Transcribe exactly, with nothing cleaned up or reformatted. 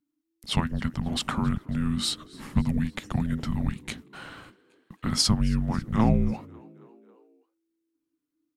so I can get the most current news for the week going into the week. As some of you might know,